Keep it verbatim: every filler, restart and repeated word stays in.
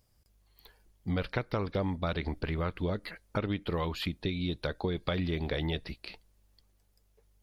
Merkatal-ganbaren pribatuak arbitro auzitegietako epaileen gainetik.